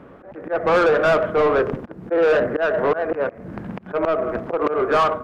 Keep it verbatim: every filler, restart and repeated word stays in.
Get up early enough so that Pierre and Jack Valenti and some of them can put a little Johnson